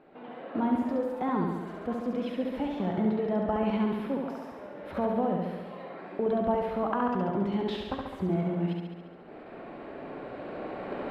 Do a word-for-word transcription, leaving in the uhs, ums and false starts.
Meinst du es ernst, dass du dich für Fächer entweder bei Herrn Fuchs, Frau Wolf oder bei Frau Adler und Herrn Spatz melden möchtest?